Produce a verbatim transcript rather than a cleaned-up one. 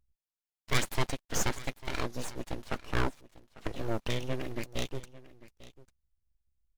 Gleichzeitig beschäftigt man sich mit dem Verkauf von Immobilien in der Gegend.